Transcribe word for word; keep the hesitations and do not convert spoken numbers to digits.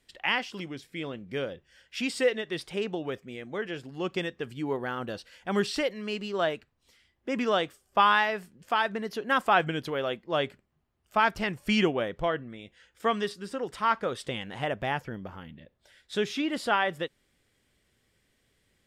Ashley was feeling good. She's sitting at this table with me, and we're just looking at the view around us. And we're sitting maybe like, maybe like five, five minutes, not five minutes away, like, like five, ten feet away, pardon me, from this, this little taco stand that had a bathroom behind it. So she decides that